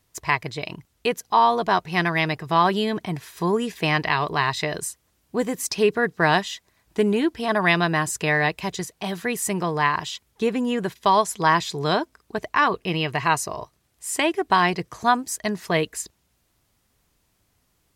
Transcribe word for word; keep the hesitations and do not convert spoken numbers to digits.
packaging. It's all about panoramic volume and fully fanned out lashes. With its tapered brush, the new Panorama Mascara catches every single lash, giving you the false lash look without any of the hassle. Say goodbye to clumps and flakes.